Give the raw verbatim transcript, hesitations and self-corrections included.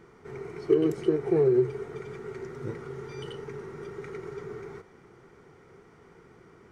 So it's still quiet.